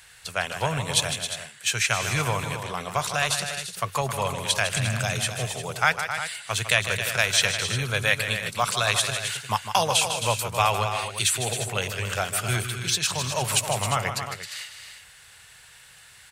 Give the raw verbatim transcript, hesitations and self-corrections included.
er weinig woningen zijn. Sociale huurwoningen hebben lange wachtlijsten. Van koopwoningen stijgen die prijzen ongehoord hard. Als ik kijk bij de vrije sector huur, wij werken niet met wachtlijsten. Maar alles wat we bouwen is voor oplevering ruim verhuurd. Dus het is gewoon een overspannen markt.